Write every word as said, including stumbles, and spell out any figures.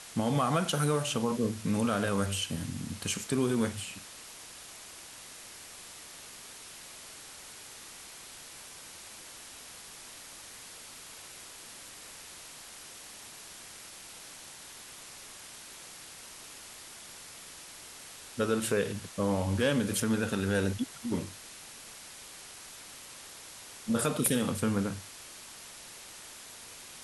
ما هو ما عملش حاجة وحشة برضه نقول عليها وحش، يعني انت شفت له ايه وحش؟ بدل فائد، اه جامد الفيلم ده، خلي بالك. دخلته سينما الفيلم ده.